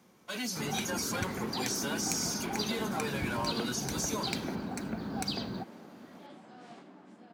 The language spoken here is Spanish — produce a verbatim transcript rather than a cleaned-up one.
Varias medidas fueron propuestas que pudieron haber agravado la situación.